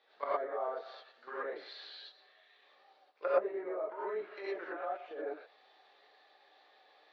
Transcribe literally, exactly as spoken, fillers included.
by God's grace. Let me give you a brief introduction